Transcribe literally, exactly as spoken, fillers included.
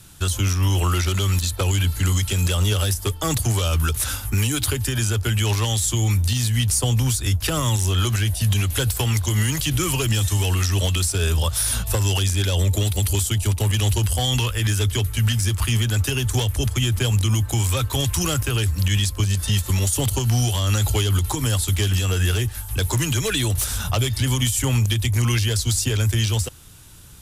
À ce jour, le jeune homme disparu depuis le week-end dernier reste introuvable. Mieux traiter les appels d'urgence au dix-huit, cent douze et quinze. L'objectif d'une plateforme commune qui devrait bientôt voir le jour en Deux-Sèvres. Favoriser la rencontre entre ceux qui ont envie d'entreprendre et les acteurs publics et privés d'un territoire propriétaire de locaux vacants. Tout l'intérêt du dispositif Mon Centre-Bourg a un incroyable commerce auquel vient d'adhérer la commune de Mauléon. Avec l'évolution des technologies associées à l'intelligence